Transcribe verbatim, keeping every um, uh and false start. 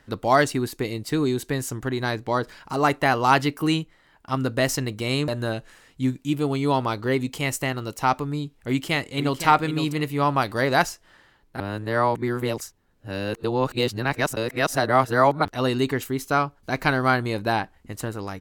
The bars he was spitting too, he was spitting some pretty nice bars. I like that logically. I'm the best in the game, and the you even when you're on my grave, you can't stand on the top of me, or you can't ain't you no top of me even if you're on my grave. That's and they're all be revealed. Uh, the wolf then I guess I guess they're all L A Leakers freestyle. That kind of reminded me of that in terms of like